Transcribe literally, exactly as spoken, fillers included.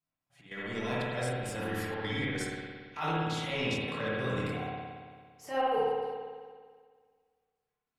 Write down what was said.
If you're re-elected presidents every four years, how do we change the credibility gap? So